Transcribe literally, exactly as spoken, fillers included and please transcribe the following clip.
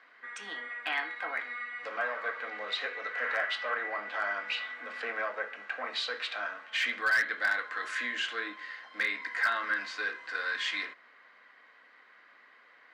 Dean Ann Thornton. The male victim was hit with a pickaxe thirty-one times, the female victim twenty-six times. She bragged about it profusely, made the comments that uh, she had